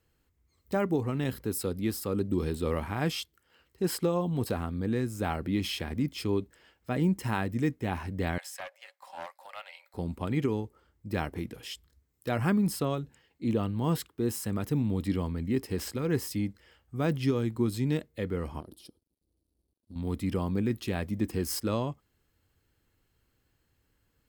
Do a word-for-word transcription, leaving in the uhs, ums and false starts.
در بحران اقتصادی سال دو هزار و هشت تسلا متحمل ضربه شدید شد و این تعدیل ده درصدی کارکنان این کمپانی رو در پی داشت. در همین سال ایلان ماسک به سمت مدیرعاملی تسلا رسید و جایگزین ابرهارد شد. مدیرعامل جدید تسلا